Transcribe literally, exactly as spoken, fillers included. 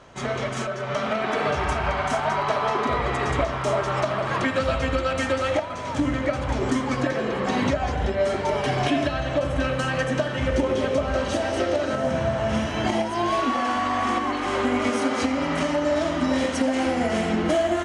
믿어라 믿어라 믿어라 둘을 갖고 누구 때문에 네가 이겨 기다리는 것들은 나랑 같이 달리게 보이게 바로 찬성하라 내게 솔직하는 듯해